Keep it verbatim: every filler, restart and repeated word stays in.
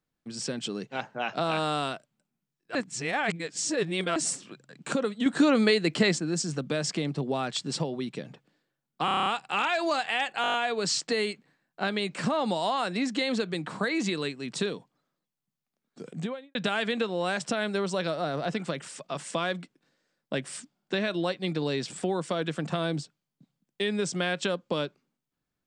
essentially. uh, yeah, I guess could have you could have made the case that this is the best game to watch this whole weekend. Uh, Iowa at Iowa State. I mean, come on, these games have been crazy lately too. Do I need to dive into the last time there was like a uh, I think like f- a five, like f- they had lightning delays four or five different times in this matchup, but